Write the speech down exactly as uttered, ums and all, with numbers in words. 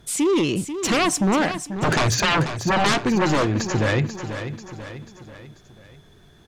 See, See, tell us more. Okay, so we're mapping resilience today.